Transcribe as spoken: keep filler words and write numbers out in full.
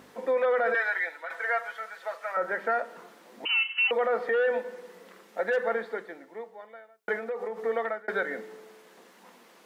టూలో కూడా అదే జరిగింది. మంత్రి గారి దృష్టికి తీసుకొస్తున్నాను అధ్యక్ష, కూడా సేమ్ అదే పరిస్థితి వచ్చింది. గ్రూప్ వన్ లో ఎలా జరిగిందో గ్రూప్ టూలో కూడా అదే జరిగింది.